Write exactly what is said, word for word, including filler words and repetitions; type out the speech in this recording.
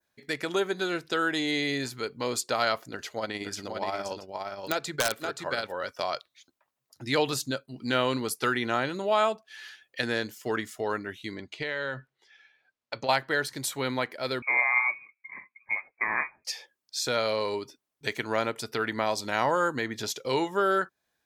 They can live into their thirties, but most die off in their twenties in the wild. In the wild. Not too bad for Not a too carnivore, bad. I thought. The oldest no- known was thirty-nine in the wild, and then forty-four under human care. Black bears can swim like other... So they can run up to thirty miles an hour, maybe just over.